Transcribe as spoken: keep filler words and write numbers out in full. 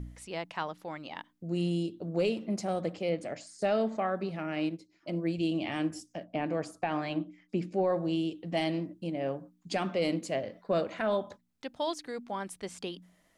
California. We wait until the kids are so far behind in reading and and or spelling before we then, you know, jump in to, quote, help. DePole's group wants the state